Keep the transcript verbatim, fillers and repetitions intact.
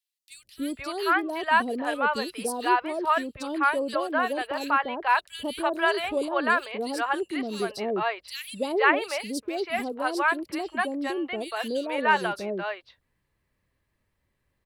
प्यूठान जिलाक धर्मावती गाभिस हॉल प्यूठान चौदह नगर पालिकाक खपररेंग खोला में रहल कृष्ण मंदिर अछि, जाहि में विशेष भगवान कृष्णक जन्मदिन पर मेला लगैत अछि।